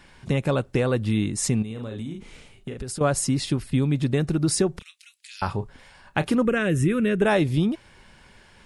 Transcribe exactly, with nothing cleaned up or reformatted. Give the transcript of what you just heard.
Tem aquela tela de cinema ali e a pessoa assiste o filme de dentro do seu próprio carro. Aqui no Brasil, né, drive-in